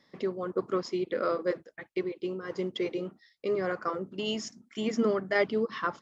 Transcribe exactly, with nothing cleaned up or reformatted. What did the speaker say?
that you want to proceed uh, with activating margin trading in your account, please please note that you have